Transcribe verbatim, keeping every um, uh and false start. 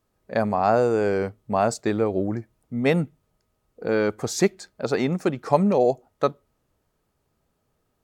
er meget, øh, meget stille og rolig. Men øh, på sigt, altså inden for de kommende år, der